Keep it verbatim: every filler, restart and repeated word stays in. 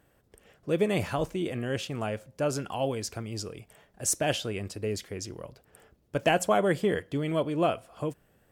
Living a healthy and nourishing life doesn't always come easily, especially in today's crazy world. But that's why we're here, doing what we love. Hope